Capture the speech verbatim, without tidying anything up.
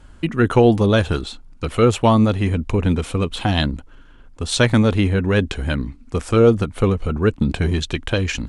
Pete recalled the letters, the first one that he had put into Philip's hand, the second that he had read to him, the third that Philip had written to his dictation.